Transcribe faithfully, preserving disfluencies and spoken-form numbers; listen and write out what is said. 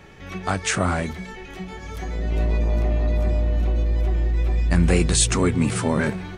I tried. And they destroyed me for it.